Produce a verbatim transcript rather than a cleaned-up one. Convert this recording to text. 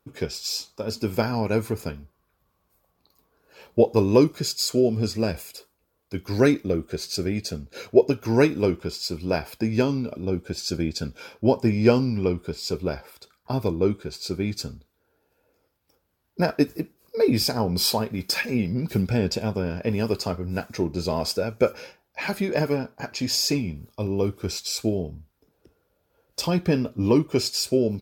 locusts that has devoured everything. What the locust swarm has left, the great locusts have eaten. What the great locusts have left, the young locusts have eaten. What the young locusts have left, other locusts have eaten. Now, it, it may sound slightly tame compared to other any other type of natural disaster, but have you ever actually seen a locust swarm? Type in locust swarm